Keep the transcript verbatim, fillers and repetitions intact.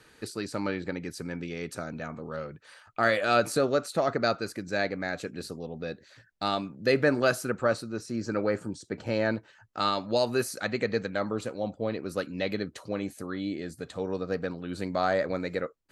obviously somebody's going to get some N B A time down the road. All right, uh, so let's talk about this Gonzaga matchup just a little bit. Um, they've been less than impressive this season away from Spokane. Um, while this, I think I did the numbers at one point, it was like negative twenty-three is the total that they've been losing by when they get